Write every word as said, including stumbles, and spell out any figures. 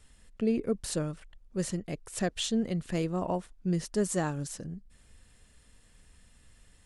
observed, with an exception in favor of Mister Sarrazin.